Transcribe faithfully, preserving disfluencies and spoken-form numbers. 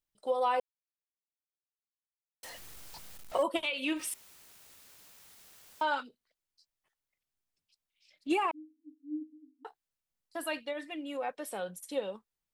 Equalizer. Okay, you've um yeah, because like there's been new episodes too.